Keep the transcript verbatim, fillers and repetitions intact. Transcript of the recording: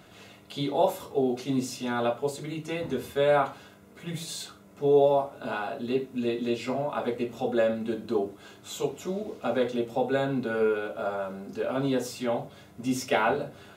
qui offre aux cliniciens la possibilité de faire plus pour euh, les, les, les gens avec des problèmes de dos, surtout avec les problèmes de, euh, de herniation discale.